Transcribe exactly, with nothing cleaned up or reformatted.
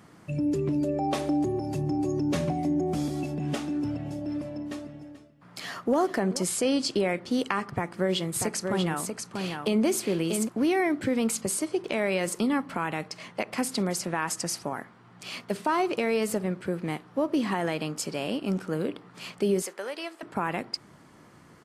Welcome to Sage E R P A C P A C version six point oh. In this release, we are improving specific areas in our product that customers have asked us for. The five areas of improvement we'll be highlighting today include the usability of the product,